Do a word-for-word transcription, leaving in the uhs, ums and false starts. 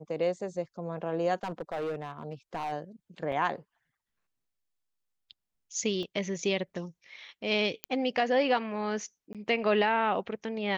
intereses, es como en realidad tampoco había una amistad real. Sí, eso es cierto. Eh, en mi caso, digamos, tengo la oportunidad